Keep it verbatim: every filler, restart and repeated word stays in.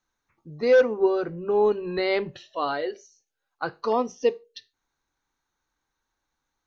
There were no named files, a concept